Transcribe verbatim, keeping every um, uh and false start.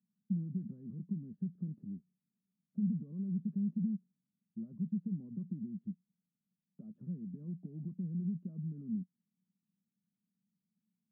ମୁଁ ଏବେ ଡ୍ରାଇଭରକୁ ମେସେଜ କରିଥିଲି, କିନ୍ତୁ ଡର ଲାଗୁଛି କାହିଁକି ନା ଲାଗୁଛି ସେ ମଦ ପିଇ ଦେଇଛି। ତା ଛଡ଼ା ଏବେ ଆଉ କୋଉ ଗୋଟେ ହେଲେ ବି କ୍ୟାବ୍ ମିଳୁନି।